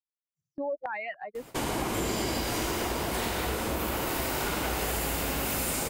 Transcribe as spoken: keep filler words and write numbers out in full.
so tired. I just